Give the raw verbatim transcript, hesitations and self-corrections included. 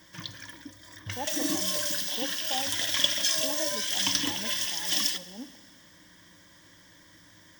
Fertig man mit dem Kurzbeutel oder sich an den Wärmeskalern orientieren.